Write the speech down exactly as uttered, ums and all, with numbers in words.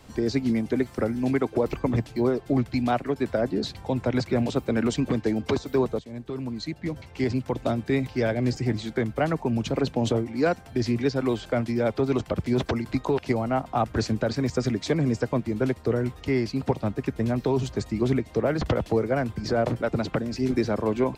de seguimiento electoral número cuatro con el objetivo de ultimar los detalles, contarles que vamos a tener los cincuenta y uno puestos de votación en todo el municipio, que es importante que hagan este ejercicio temprano con mucha responsabilidad, decirles a los candidatos de los partidos políticos que van a, a presentarse en estas elecciones, en esta contienda electoral, que es importante que tengan todos sus testigos electorales para poder garantizar la transparencia y el desarrollo